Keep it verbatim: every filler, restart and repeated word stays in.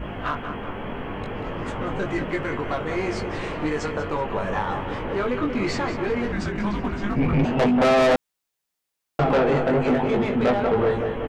No tienes que preocupar de eso. Mira, eso está todo cuadrado. Yo hablé con Tibisay, yo le dije que no se aparecieron por aquí.